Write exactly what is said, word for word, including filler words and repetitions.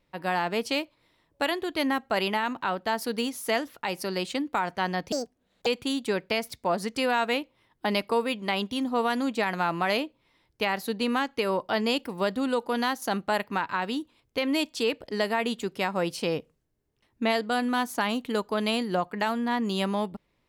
આગળ આવે છે, પરંતુ તેના પરિણામ આવતા સુધી સેલ્ફ આઇસોલેશન પાળતા નથી. તેથી જો ટેસ્ટ પોઝિટિવ આવે અને કોવિડ નાઇન્ટીન હોવાનું જાણવા મળે ત્યાર સુધીમાં તેઓ અનેક વધુ લોકોના સંપર્કમાં આવી તેમને ચેપ લગાડી ચૂક્યા હોય છે. મેલબર્નમાં સાઠ લોકોને લોકડાઉનના નિયમો